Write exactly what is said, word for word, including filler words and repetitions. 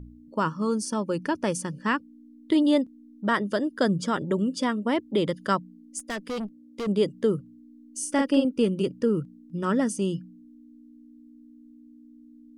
quả hơn so với các tài sản khác. Tuy nhiên, bạn vẫn cần chọn đúng trang web để đặt cọc. Staking tiền điện tử. Staking tiền điện tử, nó là gì?